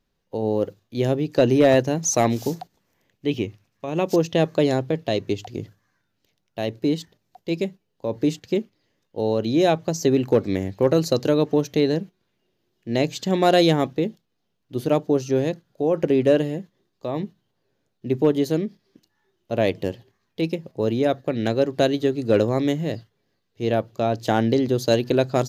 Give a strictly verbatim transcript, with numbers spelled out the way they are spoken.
और यह भी कल ही आया था शाम को। देखिए पहला पोस्ट है आपका यहाँ पे टाइपिस्ट के, टाइपिस्ट ठीक है, कॉपिस्ट के, और ये आपका सिविल कोर्ट में है। टोटल सत्रह का पोस्ट है इधर। नेक्स्ट हमारा यहाँ पे दूसरा पोस्ट जो है कोर्ट रीडर है कम डिपोजिशन राइटर ठीक है, और ये आपका नगर उटारी जो कि गढ़वा में है। फिर आपका चांडिल जो सरायकेला खारसा